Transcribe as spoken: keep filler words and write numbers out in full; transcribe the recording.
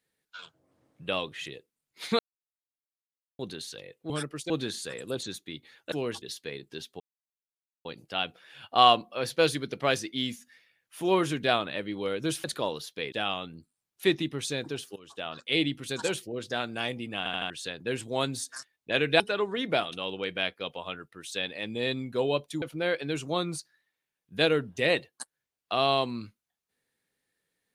dog shit. We'll just say it. one hundred percent. We'll just say it. Let's just be floors to spade at this point, point in time. Um, especially with the price of E T H. Floors are down everywhere. There's, let's call it a spade. Down fifty percent. There's floors down eighty percent. There's floors down ninety-nine percent. There's ones that are down that'll rebound all the way back up one hundred percent and then go up to it from there. And there's ones that are dead. Um,